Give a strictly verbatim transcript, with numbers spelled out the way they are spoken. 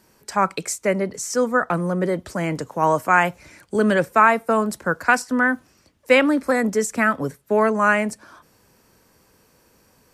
Talk extended Silver Unlimited plan to qualify. Limit of five phones per customer. Family plan discount with four lines.